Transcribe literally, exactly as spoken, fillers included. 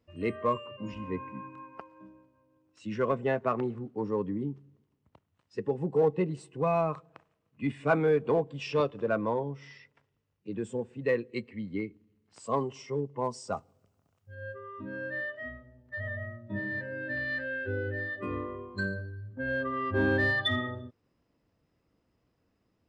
l'époque où j'y vécus. Si je reviens parmi vous aujourd'hui, c'est pour vous conter l'histoire du fameux Don Quichotte de la Manche et de son fidèle écuyer, Sancho Panza.